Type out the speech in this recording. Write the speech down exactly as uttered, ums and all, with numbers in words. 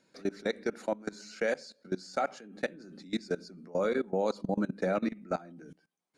reflected from his chest with such intensity that the boy was momentarily blinded.